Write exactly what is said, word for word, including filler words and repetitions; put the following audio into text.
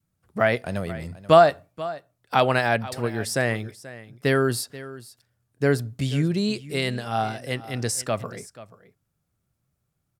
right? I know what you mean. But but I want to add to what you're saying. There's there's there's beauty in uh in, in discovery.